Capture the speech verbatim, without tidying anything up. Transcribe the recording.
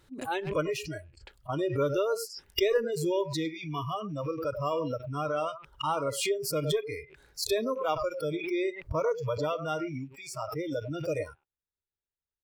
And punishment અને brothers Karamazov જેવી મહાન નવલકથાઓ લખનારા આ રશિયન સર્જકે સ્ટેનોગ્રાફર તરીકે ફરજ બજાવનારી યુવતી સાથે લગ્ન કર્યા.